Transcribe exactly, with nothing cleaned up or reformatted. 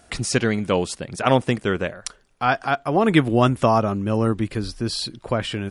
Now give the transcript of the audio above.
considering those things. I don't think they're there. I, I, I want to give one thought on Miller because this question